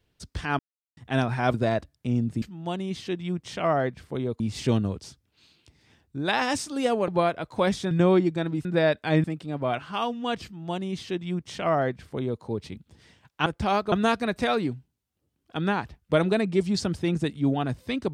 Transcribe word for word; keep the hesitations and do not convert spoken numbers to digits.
Pam, and I'll have that in the money should you charge for your show notes. Lastly, I want about a question. No, you're going to be that I'm thinking about how much money should you charge for your coaching. I'll talk. I'm not going to tell you. I'm not, but I'm going to give you some things that you want to think about.